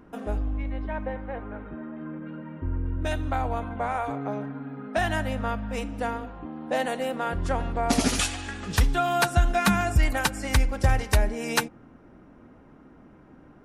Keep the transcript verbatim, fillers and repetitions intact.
Member one bar, Benani mapita, Benani machomba. Jito zangazi nansi kutali tali.